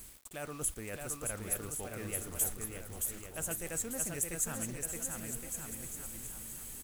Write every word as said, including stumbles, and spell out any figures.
Claro, los pediatras para nuestro enfoque diagnóstico. Las alteraciones en este examen, este examen, este examen.